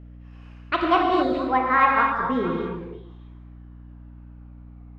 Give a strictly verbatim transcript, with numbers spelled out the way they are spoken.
I can never be what I ought to be.